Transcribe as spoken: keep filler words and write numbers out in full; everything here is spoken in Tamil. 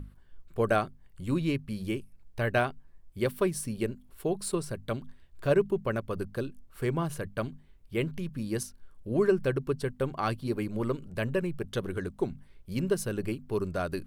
பொடா, யுஏபிஏ, தடா, எஃப்ஐசிஎன், போக்சோ சட்டம், கருப்பு பண பதுக்கல், ஃபெமா சட்டம், என்டிபிஎஸ், ஊழல் தடுப்புச் சட்டம் ஆகியவை மூலம் தண்டனை பெற்றவர்களுக்கும் இந்த சலுகை பொருந்தாது.